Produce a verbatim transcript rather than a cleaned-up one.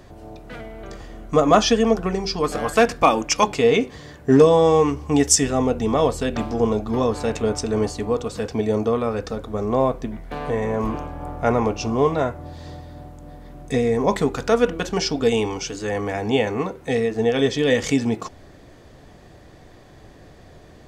מה, מה השירים הגדולים שהוא עשה? הוא עשה את פאוץ', אוקיי, לא יצירה מדהימה, הוא עשה את דיבור נגוע, הוא עשה את לא יוצא למסיבות, הוא עשה את מיליון דולר, את רק בנות, אנה מג'נונה. אוקיי, הוא כתב את בית משוגעים, שזה מעניין, זה נראה לי השיר היחיד מכל.